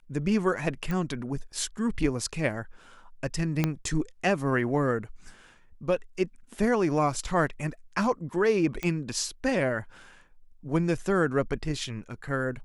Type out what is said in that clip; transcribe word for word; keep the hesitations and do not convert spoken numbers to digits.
The beaver had counted with scrupulous care, attending to every word. But it fairly lost heart and outgrabe in despair when the third repetition occurred.